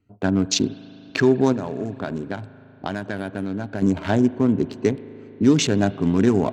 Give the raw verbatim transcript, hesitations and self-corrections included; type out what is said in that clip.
た後、凶暴な狼があなた方の中に入り込んできて、容赦なく群れを